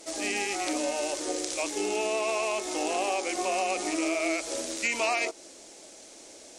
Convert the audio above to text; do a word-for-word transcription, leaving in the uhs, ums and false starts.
Dio, la tua soave immagine di mai